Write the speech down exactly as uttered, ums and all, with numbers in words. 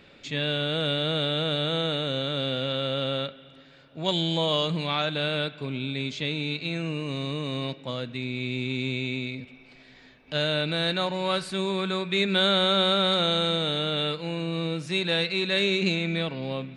شاء والله على كل شيء قدير. آمن الرسول بما أنزل إليه من ربه